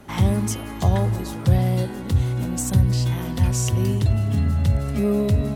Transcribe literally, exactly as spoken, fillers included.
Hands are always red in sunshine I sleep through.